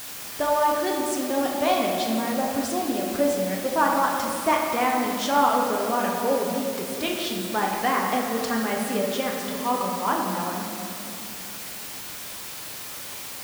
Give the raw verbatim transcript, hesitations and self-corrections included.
though I couldn't see no advantage in my representing a prisoner if I'd ought to sat down and jaw over a lot of gold leaf distinctions like that every time I see a chance to hog a watermelon.